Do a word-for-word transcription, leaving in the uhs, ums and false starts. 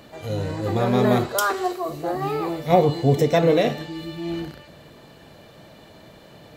เออมามามาเอาผูกใส่กันเลยแหละ